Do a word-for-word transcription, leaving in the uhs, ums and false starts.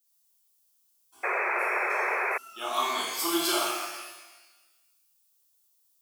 いや、あのね、それじゃあ